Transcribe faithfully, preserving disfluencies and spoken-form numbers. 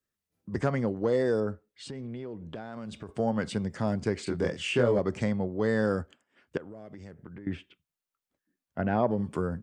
becoming aware, seeing Neil Diamond's performance in the context of that show, I became aware that Robbie had produced an album for